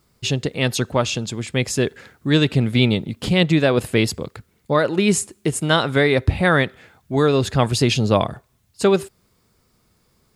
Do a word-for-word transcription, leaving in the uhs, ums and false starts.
to answer questions, which makes it really convenient. You can't do that with Facebook, or at least it's not very apparent where those conversations are. So with